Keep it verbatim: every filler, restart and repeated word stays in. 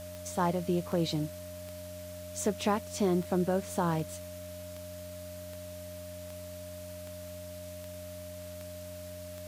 side of the equation. Subtract ten from both sides.